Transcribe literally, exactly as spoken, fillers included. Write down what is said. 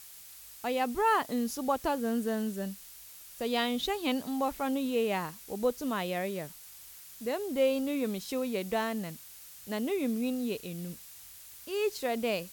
Oyabra nsu bota zenzenzen. Sa yanhwe hen mbofra no ye a, wobotum ayere. Dem day no yumhyew ye danan, na no yumwin ye enum. Each day